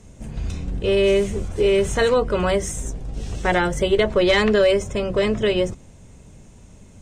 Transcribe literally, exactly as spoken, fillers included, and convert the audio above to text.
Es, es algo como es para seguir apoyando este encuentro y este